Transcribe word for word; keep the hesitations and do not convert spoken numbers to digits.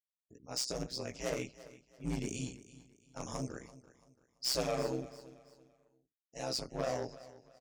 my stomach was like, hey, you need to eat. I'm hungry. So I was like, well,